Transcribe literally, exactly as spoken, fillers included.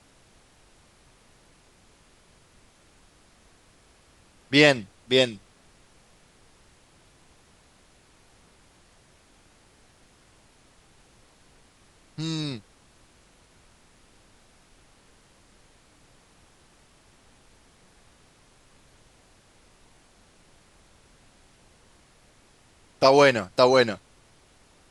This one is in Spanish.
Bien, bien. Mm, está bueno, está bueno.